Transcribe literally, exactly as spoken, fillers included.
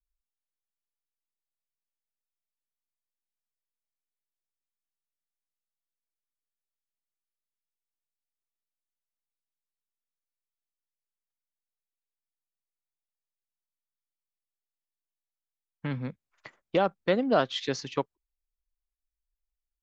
Hı hı. Ya benim de açıkçası çok